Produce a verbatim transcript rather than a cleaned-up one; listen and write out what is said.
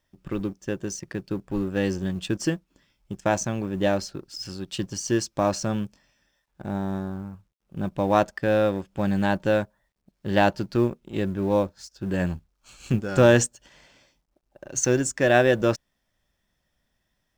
продукцията си като плодове и зеленчуци. И това съм го видял с, с очите си. Спал съм а, на палатка в планината лятото и е било студено. Да. Тоест, Саудитска Аравия е доста